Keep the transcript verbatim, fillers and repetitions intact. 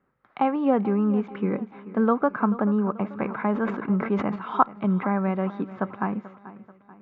Every year during this period, the local company will expect prices to increase as hot and dry weather hit supplies.